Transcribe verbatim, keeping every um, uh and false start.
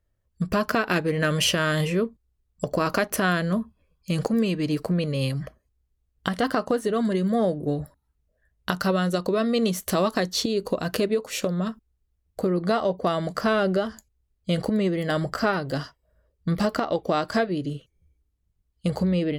mpaka abiri na mushanju okwa kataano enkumi ibiri ikumi n'emwe. Atakakozire omurimo ogwo akabanza kuba minisita w'akakiiko ak'ebyokushoma kuruga okwa mukaaga enkumi ibiri na mukaaga mpaka okwa kabiri enkumi ibiri